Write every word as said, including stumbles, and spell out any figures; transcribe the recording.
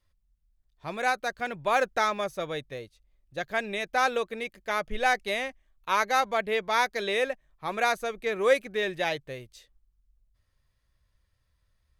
हमरा तखन बड़ तामस अबैत अछि जखन नेता लोकनिक काफिलाकेँ आगाँ बढ़ेबाक लेल हमरासभकेँ रोकि देल जाइत अछि।